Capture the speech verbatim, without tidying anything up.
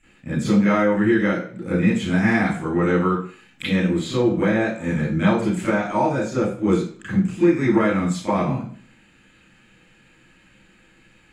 and some guy over here got an inch and a half or whatever, and it was so wet and it melted fat. All that stuff was completely right on, spot on.